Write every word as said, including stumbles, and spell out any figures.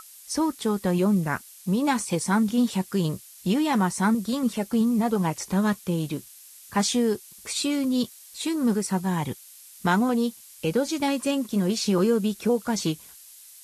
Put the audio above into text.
総長と呼んだ、水瀬参議百院、湯山参議百院などが伝わっている。歌集、句集に、春無草がある。孫に、江戸時代前期の医師及び教科史、